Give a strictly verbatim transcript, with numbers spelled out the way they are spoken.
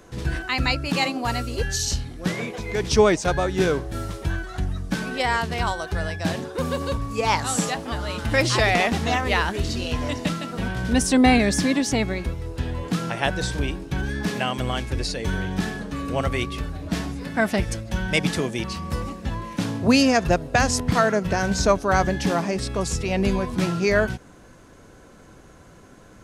I might be getting one of each. One of each? Good choice. How about you? Yeah, they all look really good. Yes. Oh, definitely. For sure. Very yeah. appreciated. Mister Mayor, sweet or savory? I had the sweet. Now I'm in line for the savory. One of each. Perfect. Maybe two of each. We have the best part of Don Soffer Aventura High School standing with me here.